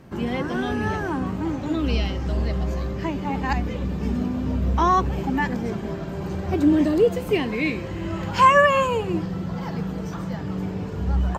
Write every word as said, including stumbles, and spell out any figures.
ဒီရဲ့သုံးလုံးလေးရသုံးလုံးလေးရသုံးဆယ်ပါဆိုင်ဟိုင်ဟိုင်ဟိုင်အော်ခမဟဲ့ဒီမန်ဒါလေးချစ်စရာလေ Harry